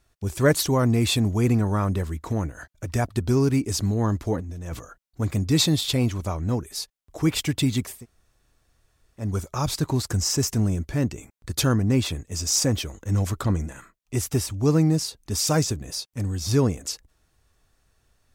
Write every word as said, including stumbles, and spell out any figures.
With threats to our nation waiting around every corner, adaptability is more important than ever. When conditions change without notice, quick strategic thinking, and with obstacles consistently impending, determination is essential in overcoming them. It's this willingness, decisiveness, and resilience